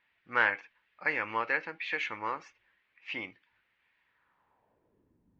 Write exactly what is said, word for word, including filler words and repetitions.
مرد: آیا مادرتان پیش شماست؟ فین: